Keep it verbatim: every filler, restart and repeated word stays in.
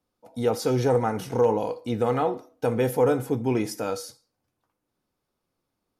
I els seus germans Rollo i Donald també foren futbolistes.